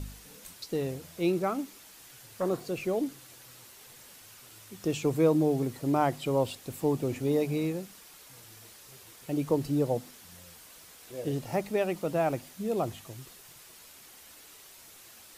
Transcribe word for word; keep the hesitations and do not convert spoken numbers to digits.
de ingang van het station. Het is zoveel mogelijk gemaakt zoals de foto's weergeven. En die komt hierop. Is het hekwerk wat dadelijk hier langs komt.